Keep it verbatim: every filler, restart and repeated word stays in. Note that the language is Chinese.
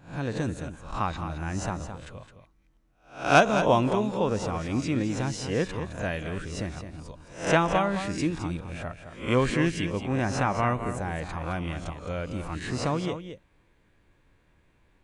待了阵子，踏上了南下的火车。来到广州后的小林进了一家鞋厂，在流水线上工作，加班是经常有的事儿。有时几个姑娘下班会在厂外面找个地方吃宵夜。